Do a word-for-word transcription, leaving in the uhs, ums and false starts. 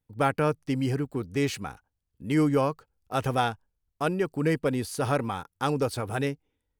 बाट तिमीहरूको देशमा न्युयोर्क अथवा अन्य कुनै पनि सहरमा आउँदछ भने